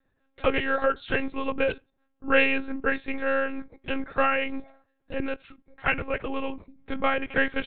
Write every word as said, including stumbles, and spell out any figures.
tug at your heartstrings a little bit. Ray is embracing her and, and crying, and that's kind of like a little goodbye to Carrie Fisher.